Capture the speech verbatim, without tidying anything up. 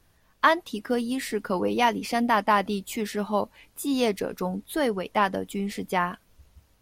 安提柯一世可为亚历山大大帝去世后继业者中最伟大的军事家。